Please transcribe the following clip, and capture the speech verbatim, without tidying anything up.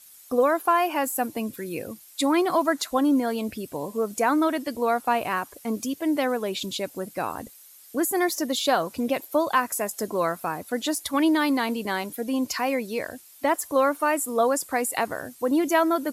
Glorify has something for you. Join over twenty million people who have downloaded the Glorify app and deepened their relationship with God. Listeners to the show can get full access to Glorify for just twenty-nine ninety-nine for the entire year. That's Glorify's lowest price ever when you download the